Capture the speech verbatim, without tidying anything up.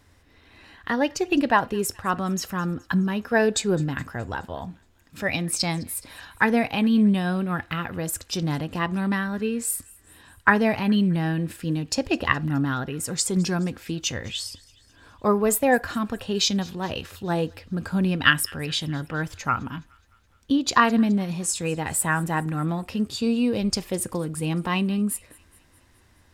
I like to think about these problems from a micro to a macro level. For instance, are there any known or at-risk genetic abnormalities? Are there any known phenotypic abnormalities or syndromic features? Or was there a complication of life, like meconium aspiration or birth trauma? Each item in the history that sounds abnormal can cue you into physical exam findings,